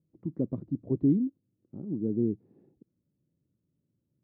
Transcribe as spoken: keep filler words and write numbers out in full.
toute la partie protéines. Hein, vous avez